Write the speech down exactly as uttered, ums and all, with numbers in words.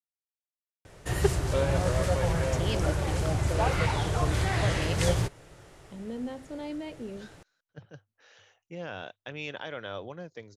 And then that's when I met you. Yeah, I mean, I don't know. One of the things